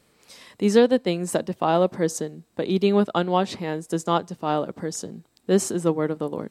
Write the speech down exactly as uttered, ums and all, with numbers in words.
These are the things that defile a person, but eating with unwashed hands does not defile a person. This is the word of the Lord.